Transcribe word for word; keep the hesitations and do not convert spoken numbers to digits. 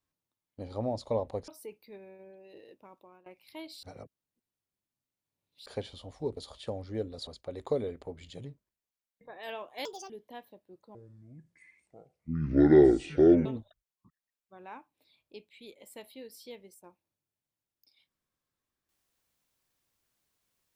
Mais vraiment, c'est quoi le rapport avec ça? C'est que par rapport à la crèche, Ah, la crèche, elle s'en fout, elle va sortir en juillet, elle, là, c'est pas l'école, elle est pas obligée d'y aller. enfin, alors elle, le taf, elle peut quand En août, ça. Oui, voilà, ça, oui. voilà. Et puis sa fille aussi avait ça.